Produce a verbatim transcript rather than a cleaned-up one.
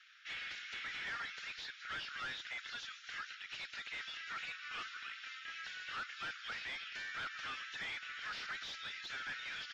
Repairing leaks in pressurized cables is important to keep the cable working properly. Not lead piping, wrapped around tape, or shrink sleeves that have been used